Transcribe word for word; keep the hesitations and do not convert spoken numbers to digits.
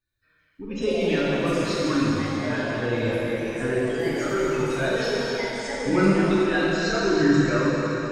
We'll be taking a look this morning at a, at a church that's one that we began several years ago.